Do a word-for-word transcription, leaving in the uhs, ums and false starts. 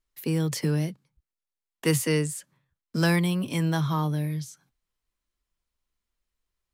Feel to it. This is Learning in the Hollers.